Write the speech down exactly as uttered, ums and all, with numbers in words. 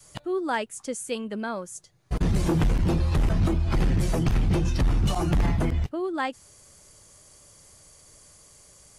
Who likes to sing the most? Who likes